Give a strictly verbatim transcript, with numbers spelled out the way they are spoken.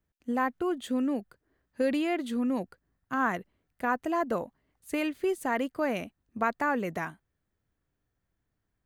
ᱞᱟᱹᱴᱩ ᱡᱷᱩᱱᱩᱠ, ᱦᱟᱹᱲᱭᱟᱹᱨ ᱡᱷᱩᱱᱩᱠ ᱟᱨ ᱠᱟᱛᱞᱟ ᱫᱚ ᱥᱮᱞᱯᱷᱤ ᱥᱟᱹᱨᱤ ᱠᱚ ᱮ ᱵᱟᱛᱟᱣ ᱞᱮᱫᱟ ᱾